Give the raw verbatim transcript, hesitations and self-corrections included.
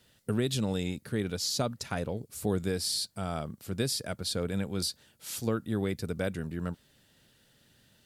originally created a subtitle for this um, for this episode, and it was "Flirt Your Way to the Bedroom." Do you remember?